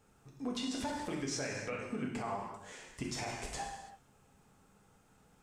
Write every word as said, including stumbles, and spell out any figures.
which is effectively the same, but Hulu can't detect